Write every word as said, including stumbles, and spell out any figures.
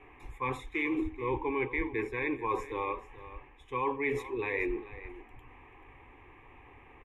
First steam locomotive design was the Stourbridge line.